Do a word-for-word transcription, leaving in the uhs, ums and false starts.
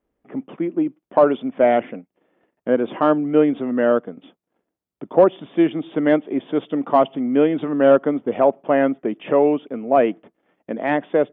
completely partisan fashion, and it has harmed millions of Americans. The court's decision cements a system costing millions of Americans the health plans they chose and liked and access